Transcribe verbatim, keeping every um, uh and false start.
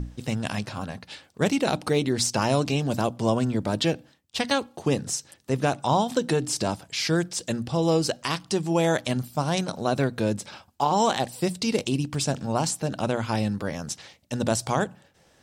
Anything iconic. Ready to upgrade your style game without blowing your budget? Check out Quince. They've got all the good stuff, shirts and polos, activewear, and fine leather goods, all at fifty to eighty percent less than other high-end brands. And the best part?